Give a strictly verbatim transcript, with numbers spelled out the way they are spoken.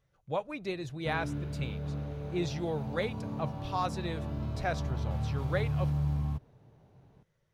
What we did is we asked the teams, is your rate of positive test results, your rate of